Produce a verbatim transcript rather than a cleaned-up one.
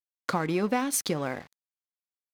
cardiovascular,